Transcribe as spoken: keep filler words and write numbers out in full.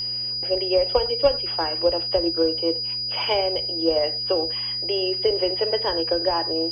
In the year twenty twenty-five would have celebrated ten years. So the Saint Vincent Botanical Gardens